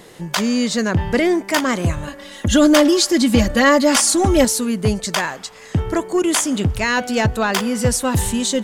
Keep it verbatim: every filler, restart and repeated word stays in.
Indígena branca amarela, jornalista de verdade, assume a sua identidade. Procure o sindicato e atualize a sua ficha